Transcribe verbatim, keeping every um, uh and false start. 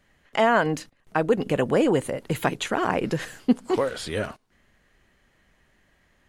And I wouldn't get away with it if I tried. Of course, yeah.